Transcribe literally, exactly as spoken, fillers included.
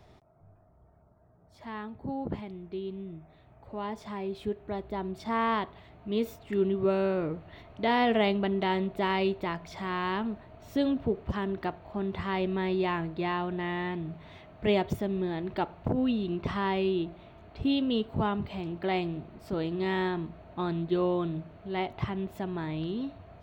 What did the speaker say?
ช้างคู่แผ่นดินคว้าชัยชุดประจำชาติ มิส ยูนิเวิร์ส ได้แรงบันดาลใจจากช้างซึ่งผูกพันกับคนไทยมาอย่างยาวนานเปรียบเสมือนกับผู้หญิงไทยที่มีความแข็งแกร่งสวยงามอ่อนโยนและทันสมัย